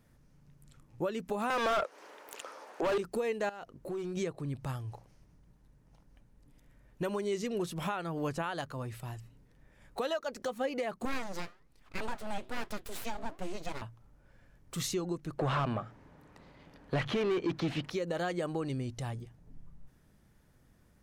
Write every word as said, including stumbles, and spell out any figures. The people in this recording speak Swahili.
Walipohama walikwenda kuingia kwenye pango, na Mwenyezi Mungu Subhanahu wa Ta'ala akawahifadhi. Kwa leo katika faida ya kwanza ambayo tunaipata, tusiogope hijra, tusiogope kuhama, lakini ikifikia daraja ambayo nimeitaja.